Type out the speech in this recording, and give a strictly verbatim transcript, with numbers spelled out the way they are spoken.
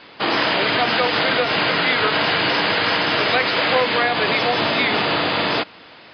When it comes over to the computer, selects the program that he wants to use.